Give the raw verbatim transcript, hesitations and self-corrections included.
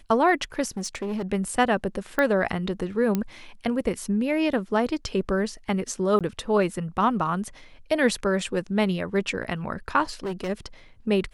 A large Christmas tree had been set up at the further end of the room, and with its myriad of lighted tapers and its load of toys and bonbons, interspersed with many a richer and more costly gift, made